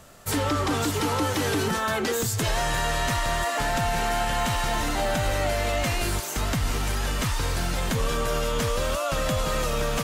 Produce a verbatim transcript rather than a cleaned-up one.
So much more than my mistakes. Whoa.